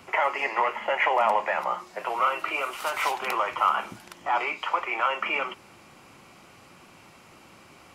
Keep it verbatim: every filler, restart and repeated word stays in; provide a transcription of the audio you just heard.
County in north central Alabama until nine p m Central Daylight Time at eight twenty-nine p m